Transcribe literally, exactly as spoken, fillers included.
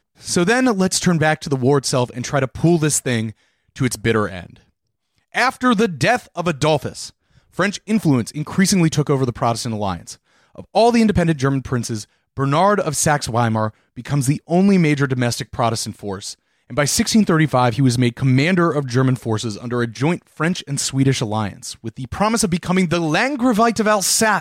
So then let's turn back to the war itself and try to pull this thing to its bitter end. After the death of Adolphus, French influence increasingly took over the Protestant alliance. Of all the independent German princes, Bernard of Saxe-Weimar becomes the only major domestic Protestant force, and by sixteen thirty-five he was made commander of German forces under a joint French and Swedish alliance, with the promise of becoming the Landgravite of Alsace